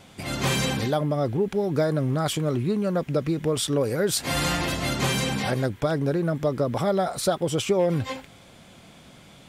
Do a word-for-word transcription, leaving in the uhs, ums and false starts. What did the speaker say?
Ilang mga grupo gaya ng National Union of the People's Lawyers ay nagpahayag na rin ng pagkabahala sa akusasyon